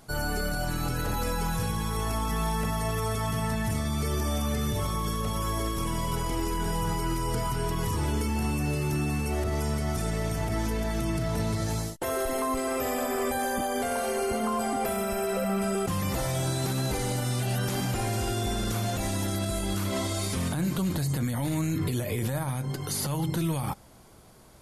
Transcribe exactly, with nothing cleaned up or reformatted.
أنتم تستمعون إلى إذاعة صوت الوعي.